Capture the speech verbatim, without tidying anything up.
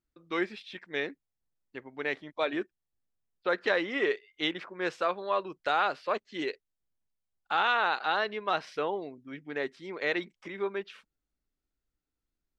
dois stickman, tipo bonequinho palito. Só que aí eles começavam a lutar, só que a, a animação dos bonequinhos era incrivelmente.